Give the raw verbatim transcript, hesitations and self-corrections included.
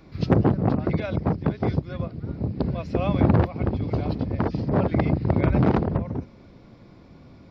السلام عليكم.